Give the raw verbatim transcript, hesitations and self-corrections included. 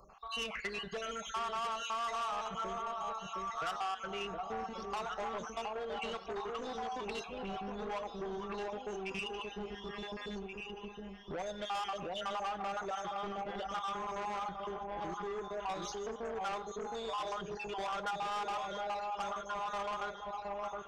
ذلكم أطهر لقلوبكم وقلوبكم وما كان لكم أن تؤذوا رسول الله ولا